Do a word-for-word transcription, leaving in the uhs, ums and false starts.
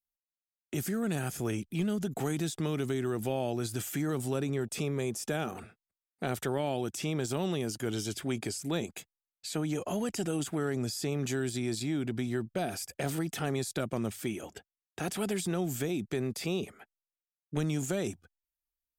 If you're an athlete, you know the greatest motivator of all is the fear of letting your teammates down. After all, a team is only as good as its weakest link, so you owe it to those wearing the same jersey as you to be your best every time you step on the field. That's why there's no vape in team. When you vape,